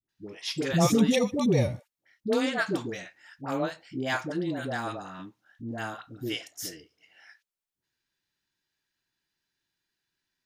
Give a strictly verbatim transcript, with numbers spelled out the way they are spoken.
budeš kreslit. To je na tobě, ale já tady nadávám na věci.